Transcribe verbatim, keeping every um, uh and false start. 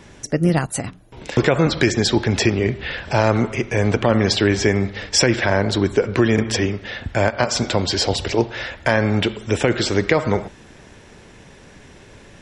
bezbedný rācia. The government's business will continue, um, and the Prime Minister is in safe hands with a brilliant team uh, at St Thomas's Hospital, and the focus of the government